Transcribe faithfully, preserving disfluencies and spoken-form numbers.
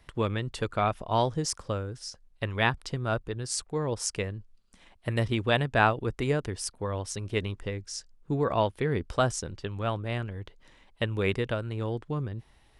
The woman took off all his clothes and wrapped him up in a squirrel skin, and that he went about with the other squirrels and guinea pigs, who were all very pleasant and well-mannered, and waited on the old woman.